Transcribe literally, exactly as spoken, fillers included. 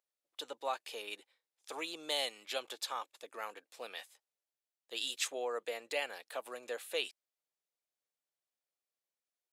to the blockade, three men jumped atop the grounded Plymouth. They each wore a bandana covering their face.